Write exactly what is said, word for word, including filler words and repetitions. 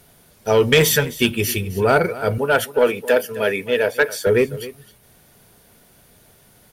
El més antic i singular, amb unes qualitats marineres excel·lents.